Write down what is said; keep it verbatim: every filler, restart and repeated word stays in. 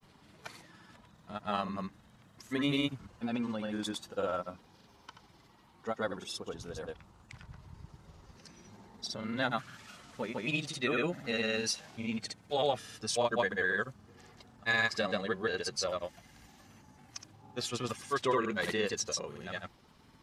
Um, for me, I mainly used the driver switches there. So now, what you need to do is you need to pull off this water barrier. Accidentally rid itself. This was the first order that I did, so yeah.